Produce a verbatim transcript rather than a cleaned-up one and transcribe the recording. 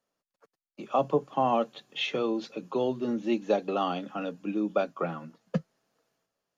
The upper part shows a golden zigzag line on a blue background.